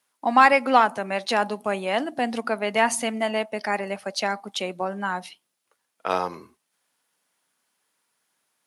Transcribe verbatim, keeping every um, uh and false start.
O mare gloată mergea după el pentru că vedea semnele pe care le făcea cu cei bolnavi. Um,